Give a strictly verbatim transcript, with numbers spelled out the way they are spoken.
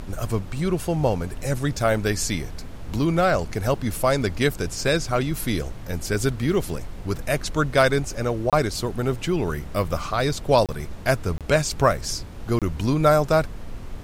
of a beautiful moment every time they see it. Blue Nile can help you find the gift that says how you feel and says it beautifully, with expert guidance and a wide assortment of jewelry of the highest quality at the best price. Go to blue nile dot com.